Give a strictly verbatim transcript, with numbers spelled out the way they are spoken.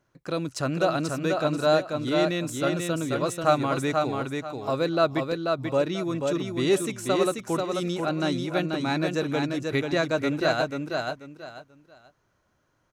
ಕಾರ್ಯಕ್ರಮ್ ಛಂದ ಅನಸ್ಬೇಕಂದ್ರ ಏನೇನ್ ಸಣ್ ಸಣ್ ವ್ಯವಸ್ಥಾ ಮಾಡ್ಬೇಕು ಅವೆಲ್ಲಾ ಬಿಟ್ ಬರೀ ಒಂಚೂರು ಬೇಸಿಕ್ ಸವಲತ್ ಕೊಡ್ತೀನಿ ಅನ್ನ ಈವೆಂಟ್ ಮ್ಯಾನೇಜರ್ಗಳಿಗಿ ಭೆಟ್ಯಾಗದಂದ್ರ